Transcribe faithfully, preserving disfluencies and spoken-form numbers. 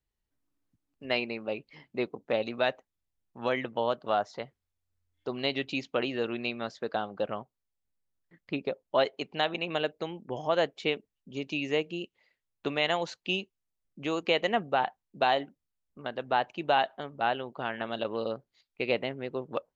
नहीं नहीं भाई, देखो पहली बात, वर्ल्ड बहुत वास्ट है। तुमने जो चीज पढ़ी जरूरी नहीं मैं उस पर काम कर रहा हूँ। ठीक है, और इतना भी नहीं, मतलब तुम बहुत अच्छे। ये चीज है कि तुम्हें ना उसकी, जो कहते हैं ना बा, बाल, मतलब बात की बा, बाल उखाड़ना, मतलब अ, क्या कहते हैं, मेरे को